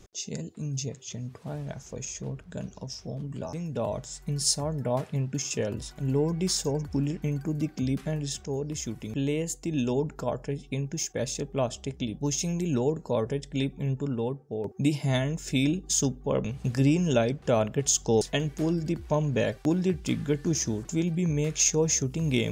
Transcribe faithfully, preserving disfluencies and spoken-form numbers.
Shell injection fire a shotgun of foam blast. Using darts, insert dart into shells. Load the soft bullet into the clip and restore the shooting. Place the load cartridge into special plastic clip. Pushing the load cartridge clip into load port. The hand feel superb. Green light target scope and pull the pump back. Pull the trigger to shoot. Will be make sure shooting game.